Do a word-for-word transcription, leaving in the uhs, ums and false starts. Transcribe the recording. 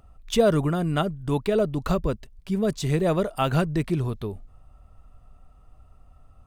च्या रुग्णांना डोक्याला दुखापत किंवा चेहऱ्यावर आघात देखील होतो.